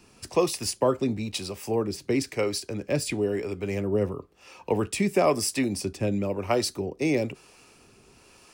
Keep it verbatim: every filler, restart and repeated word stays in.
It's close to the sparkling beaches of Florida's Space Coast and the estuary of the Banana River. Over two thousand students attend Melbourne High School, and